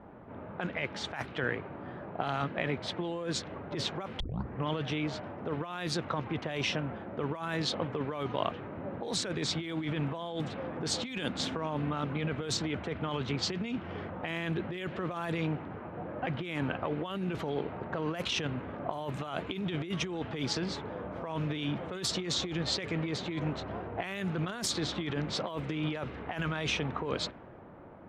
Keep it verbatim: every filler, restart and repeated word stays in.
an X factory um, and explores disruptive technologies, the rise of computation, the rise of the robot. Also this year we've involved the students from um, University of Technology Sydney, and they're providing again a wonderful collection of uh, individual pieces from the first year students, second year students and the master's students of the uh, animation course.